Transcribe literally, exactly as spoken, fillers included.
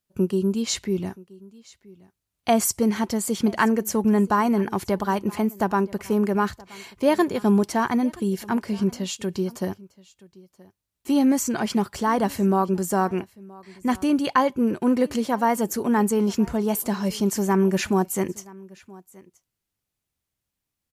gegen die Spüle. Espen hatte sich mit angezogenen Beinen auf der breiten Fensterbank bequem gemacht, während ihre Mutter einen Brief am Küchentisch studierte. »Wir müssen euch noch Kleider für morgen besorgen. Nachdem die alten unglücklicherweise zu unansehnlichen Polyesterhäufchen zusammengeschmort sind.«